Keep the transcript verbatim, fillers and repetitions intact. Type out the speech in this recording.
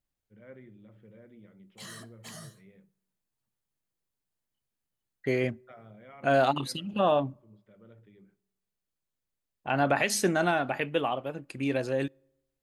فيراري، لا فيراري يعني ان شاء الله نجيبها في يوم من الايام. اوكي. انت ايه اه عربيه أنا شايف مثلا بصراحه في مستقبلك تجيبها؟ انا بحس ان انا بحب العربيات الكبيره زي